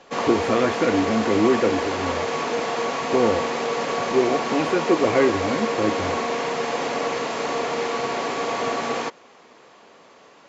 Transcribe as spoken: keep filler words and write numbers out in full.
こう探したりなんか動いたりするのと、で温泉とか入るじゃない大体。